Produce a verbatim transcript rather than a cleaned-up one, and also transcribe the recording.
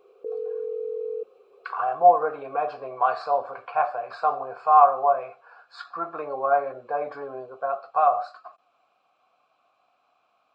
I am already imagining myself at a cafe somewhere far away, scribbling away and daydreaming about the past.